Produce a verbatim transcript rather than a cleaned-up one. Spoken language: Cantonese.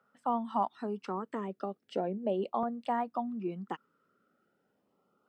放學去咗大角嘴美安街公園打